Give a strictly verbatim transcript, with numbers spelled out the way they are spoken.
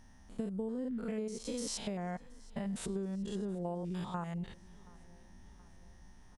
The bullet grazed his hair and flew into the wall behind.